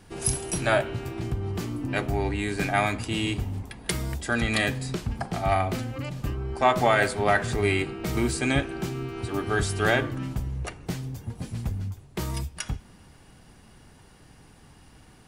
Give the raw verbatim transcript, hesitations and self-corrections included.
nut that we'll use an Allen key. Turning it uh, clockwise will actually loosen it. It's a reverse thread.